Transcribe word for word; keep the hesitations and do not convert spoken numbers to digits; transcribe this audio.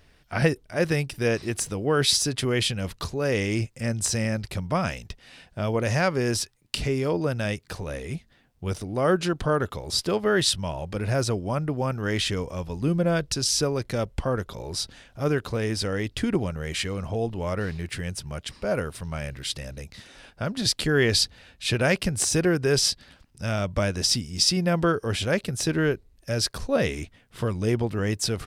I I think that it's the worst situation of clay and sand combined. Uh, what I have is kaolinite clay with larger particles, still very small, but it has a one-to-one ratio of alumina to silica particles. Other clays are a two-to-one ratio and hold water and nutrients much better, from my understanding. I'm just curious, should I consider this uh, by the C E C number, or should I consider it as clay for labeled rates of